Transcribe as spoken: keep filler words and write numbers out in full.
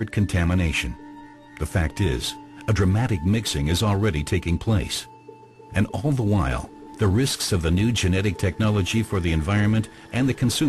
contamination. The fact is, a dramatic mixing is already taking place. And all the while, the risks of the new genetic technology for the environment and the consumer